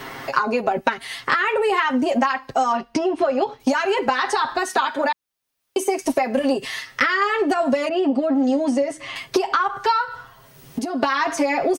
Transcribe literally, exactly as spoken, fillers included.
आगे बढ़ पाए। And we have that team for you. यार ये बैच आपका स्टार्ट हो रहा है sixth February and the very good news is कि आपका जो बैच है उस